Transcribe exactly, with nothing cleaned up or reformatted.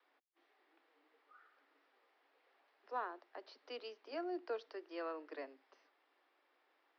влад а четыре сделай то что делал грант